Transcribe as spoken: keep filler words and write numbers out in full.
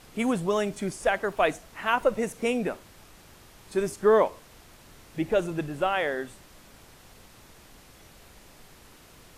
he was willing to sacrifice half of his kingdom to this girl because of the desires